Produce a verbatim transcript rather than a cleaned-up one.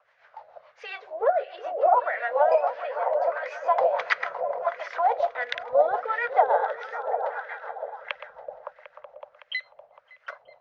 See, it's really easy to program. I want to look at it. It took a second. Click the switch, and look what it does.